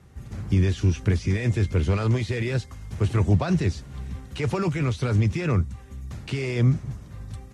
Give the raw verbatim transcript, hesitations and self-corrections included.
y de sus presidentes, personas muy serias, pues preocupantes. ¿Qué fue lo que nos transmitieron? Que